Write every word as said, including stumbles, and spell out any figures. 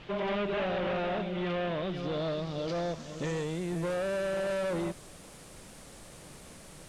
مادرم یا زهرا ای وای